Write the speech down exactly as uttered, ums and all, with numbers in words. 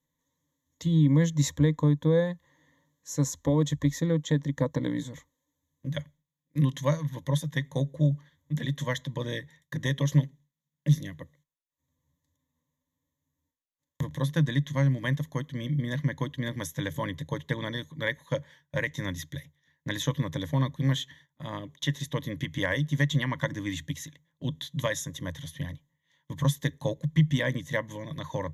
ти имаш дисплей, който е с повече пиксели от четири К телевизор. Да, но това, въпросът е колко, дали това ще бъде, къде е точно, извиня пък. Въпросът е дали това е момента, в който ми минахме, който минахме с телефоните, който те го нарекоха Retina дисплей. Нали, защото на телефона, ако имаш а, четиристотин пи пи ай, ти вече няма как да видиш пиксели от двайсет сантиметра разстояние. Въпросът е колко пи пи ай ни трябва на, на хората.